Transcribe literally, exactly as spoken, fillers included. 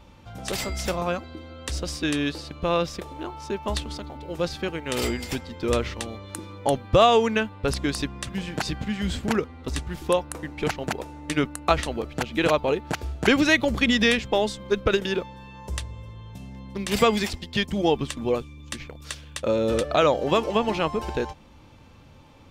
Ça, ça ne sert à rien. Ça, c'est pas... C'est combien? C'est pas un sur cinquante. On va se faire une, une petite hache en, en bone. Parce que c'est plus, c'est plus useful. Enfin, c'est plus fort qu'une pioche en bois. Une hache en bois. Putain, j'ai galéré à parler. Mais vous avez compris l'idée, je pense. Peut-être pas les mille. Donc, je vais pas vous expliquer tout, hein, parce que voilà, c'est chiant. Euh, alors, on va, on va manger un peu, peut-être.